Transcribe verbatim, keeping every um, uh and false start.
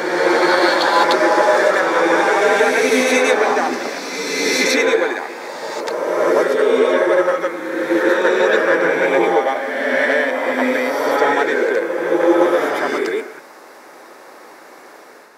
इसीलिए बन जाता और फिर परिवर्तन टेक्नोलॉजिक पैटर्न में नहीं होगा। मैं अपने सम्मानित रक्षा मंत्री